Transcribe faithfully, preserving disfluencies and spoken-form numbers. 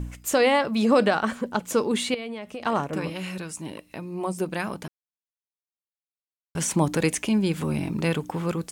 Co je výhoda a co už je nějaký alarm? To je hrozně moc dobrá otázka. S motorickým vývojem jde ruku v ruce